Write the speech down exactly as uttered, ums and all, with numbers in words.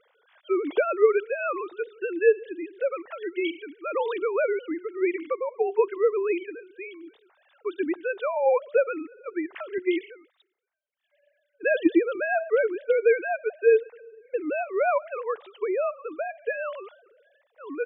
So John wrote it down to send it to these seven congregations, not only the letters we've been reading from the whole book of Revelation, it seems, but to be sent to all seven of these congregations. And as you see on the map, right, we start there in Ephesus, and that route kind of works its way up and back down. Now,